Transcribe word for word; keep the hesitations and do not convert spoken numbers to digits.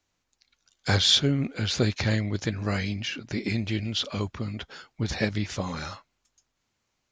As soon as they came within range, the Indians opened with heavy fire.